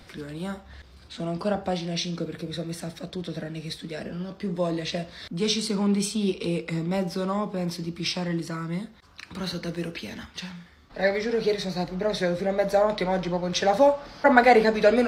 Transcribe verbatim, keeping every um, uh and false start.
Scrivania. Sono ancora a pagina cinque perché mi sono messa a fare tutto tranne che studiare. Non ho più voglia, cioè dieci secondi sì e mezzo no, penso di pisciare l'esame. Però sono davvero piena, cioè. Raga, vi giuro che ieri sono stata più brava, sono stata fino a mezzanotte, ma oggi proprio non ce la fo. Però magari, capito, almeno